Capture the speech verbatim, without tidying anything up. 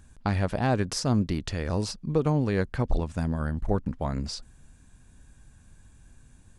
I have added some details, but only a couple of them are important ones.